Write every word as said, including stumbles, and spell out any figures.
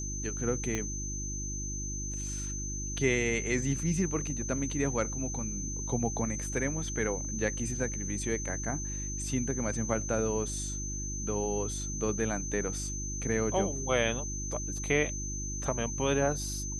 Yo creo que, que es difícil porque yo también quería jugar como con, como con extremos, pero ya que hice sacrificio de Kaká, siento que me hacen falta dos, dos, dos delanteros, creo Oh, yo. bueno, ta- es que también podrías.